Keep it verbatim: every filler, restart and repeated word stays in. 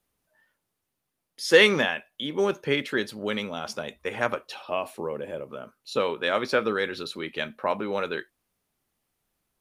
saying that, even with Patriots winning last night, they have a tough road ahead of them. So they obviously have the Raiders this weekend, probably one of their